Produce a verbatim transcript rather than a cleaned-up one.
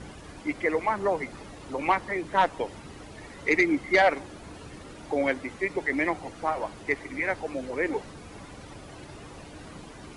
y que lo más lógico, lo más sensato, era iniciar con el distrito que menos costaba, que sirviera como modelo